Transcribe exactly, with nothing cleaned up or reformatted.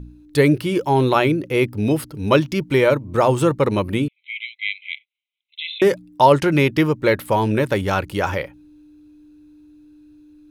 टेंकी online एक मुफ्त multiplayer browser पर मबनी वीडियो गेम है जिसे अल्टरनेटिव प्लेटफ़ॉर्म ने तैयार किया है।